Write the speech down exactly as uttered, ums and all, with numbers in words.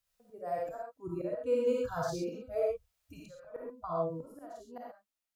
गिरायकाक courier केल्ली खाशेली भेट तिचे कडेन पावूंकच नाशिल्ल्यान